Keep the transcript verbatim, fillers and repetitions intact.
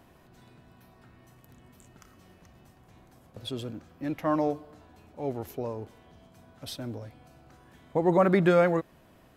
This is an internal overflow assembly. What we're going to be doing, we're